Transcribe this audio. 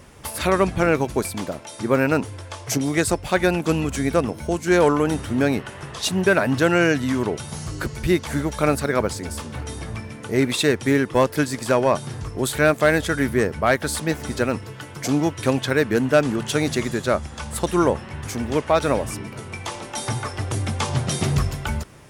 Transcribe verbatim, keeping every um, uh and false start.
살얼음판을 걷고 있습니다. 이번에는 중국에서 파견 근무 중이던 호주의 언론인 두 명이 신변 안전을 이유로 급히 귀국하는 사례가 발생했습니다. 에이비씨의 빌 버틀즈 기자와 오스트레일리안 파이낸셜 리뷰의 마이클 스미스 기자는 중국 경찰의 면담 요청이 제기되자 서둘러 중국을 빠져나왔습니다.